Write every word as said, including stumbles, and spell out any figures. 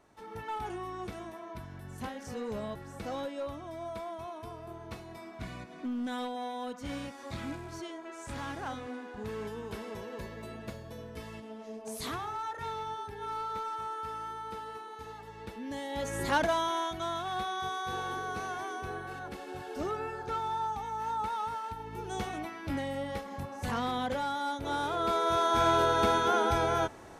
너로도 살 수 없어요. 나 오직 당신 사랑뿐. 사랑아 내 사랑아 둘도 없는 내 사랑아.